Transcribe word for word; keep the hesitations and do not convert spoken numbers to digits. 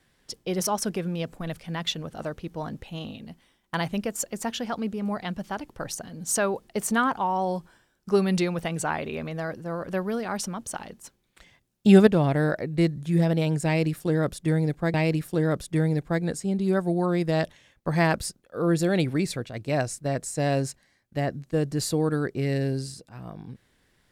it has also given me a point of connection with other people in pain. And I think it's it's actually helped me be a more empathetic person. So it's not all gloom and doom with anxiety. I mean, there there there really are some upsides. You have a daughter. Did you have any anxiety flare-ups during the anxiety flare-ups during the pregnancy? And do you ever worry that perhaps, or is there any research, I guess, that says that the disorder is um,